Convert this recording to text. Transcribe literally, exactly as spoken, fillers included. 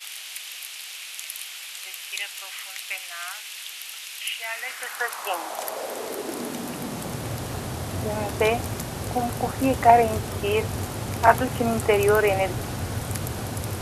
Respiră profund pe nas și alege să simți. Simte cum cu fiecare inspir aduci în interior energie.